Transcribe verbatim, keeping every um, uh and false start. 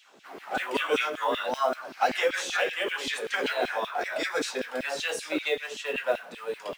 I give whatever we want. I give a shit. I give a shit. I give a shit, man. It's just we give a shit about doing what